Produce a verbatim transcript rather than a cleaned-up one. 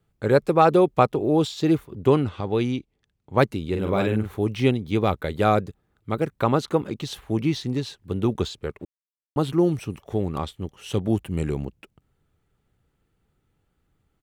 رٮ۪تہٕ وادو پتہٕ اوس صرف دۄن ہوٲیی وتہِ یِنہٕ والٮ۪ن فوجِین یہِ واقعہٕ یاد، مگر کم از کم أکِس فوجی سٕنٛدِس بندوقس پٮ۪ٹھ اوس مظلوم سُنٛد خوٗن آسنُک ثبوٗت مِلیومُت۔